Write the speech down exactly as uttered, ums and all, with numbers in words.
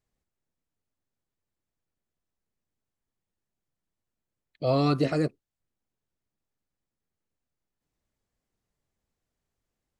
اه دي حاجة.